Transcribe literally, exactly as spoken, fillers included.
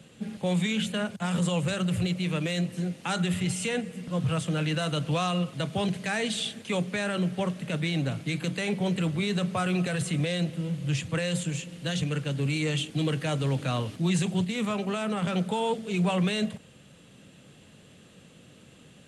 com vista a resolver definitivamente a deficiente operacionalidade atual da Ponte Cais, que opera no Porto de Cabinda e que tem contribuído para o encarecimento dos preços das mercadorias no mercado local. O Executivo angolano arrancou igualmente